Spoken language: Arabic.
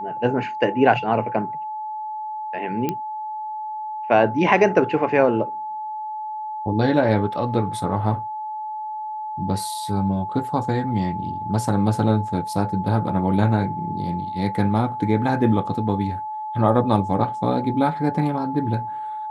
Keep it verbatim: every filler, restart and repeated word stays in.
لازم اشوف تقدير عشان اعرف اكمل، فاهمني؟ فدي حاجه انت بتشوفها فيها ولا لا؟ والله لا، هي بتقدر بصراحة، بس موقفها فاهم يعني. مثلا مثلا في في ساعة الذهب أنا بقول لها أنا يعني هي كان معاها، كنت جايب لها دبلة خاطبها بيها، احنا قربنا على الفرح فأجيب لها حاجة تانية مع الدبلة.